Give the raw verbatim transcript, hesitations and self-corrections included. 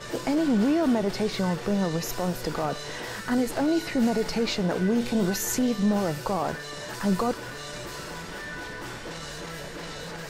Any real meditation will bring a response to God. And it's only through meditation that we can receive more of God. And God